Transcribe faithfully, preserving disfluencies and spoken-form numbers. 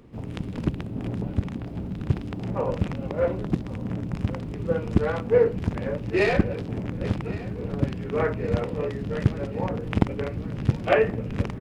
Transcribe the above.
Oh, you've been around this, man. Yeah. If you like it, I'll tell you drink that water. Hey.